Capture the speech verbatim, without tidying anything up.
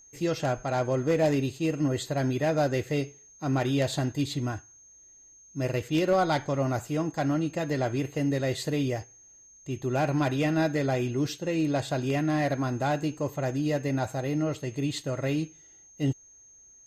preciosa para volver a dirigir nuestra mirada de fe a María Santísima. Me refiero a la coronación canónica de la Virgen de la Estrella, titular mariana de la ilustre y la saliana Hermandad y Cofradía de Nazarenos de Cristo Rey, en